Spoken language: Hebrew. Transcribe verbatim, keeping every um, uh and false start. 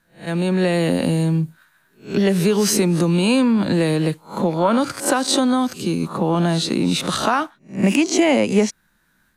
קיימים לווירוסים דומים, לקורונות קצת שונות, כי קורונה היא משפחה. נגיד שיש